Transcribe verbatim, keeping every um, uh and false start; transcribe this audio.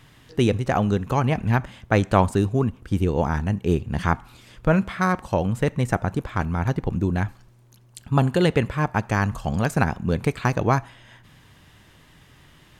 เตรียมที่จะเอาเงินก้อนนี้นะครับไปจองซื้อหุ้น พี ที โอ อาร์ นั่นเองนะครับเพราะฉะนั้นภาพของเซตในสัปดาห์ที่ผ่านมาเท่าที่ผมดูนะมันก็เลยเป็นภาพอาการของลักษณะเหมือนคล้ายๆกับว่า